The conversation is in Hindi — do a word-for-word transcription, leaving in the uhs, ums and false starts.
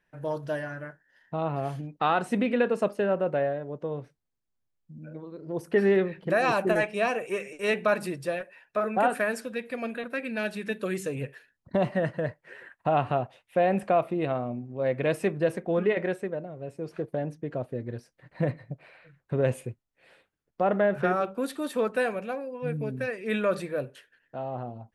बहुत दया आ रहा है। हाँ हाँ, आरसीबी के लिए तो सबसे ज्यादा दया है वो तो, उसके लिए खिल दया उसके आता लिए। है कि यार ए, एक बार जीत जाए, पर उनके हाँ फैंस को देख के मन करता है कि ना जीते तो ही सही है। हाँ हाँ, फैंस काफी, हाँ वो एग्रेसिव, जैसे कोहली एग्रेसिव है ना, वैसे उसके फैंस भी काफी एग्रेसिव वैसे। पर मैं फिर हाँ, भी, कुछ कुछ होता है, मतलब वो एक होता हम्म, है इलॉजिकल। हाँ हाँ,